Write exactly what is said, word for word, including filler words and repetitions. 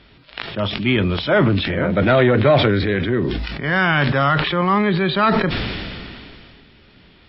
Just me and the servants here. But now your daughter's here, too. Yeah, Doc, so long as this octopus...